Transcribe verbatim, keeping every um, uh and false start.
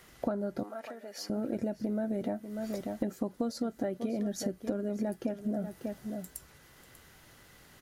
Cuando Tomás regresó en la primavera, enfocó su ataque en el sector de Blaquerna.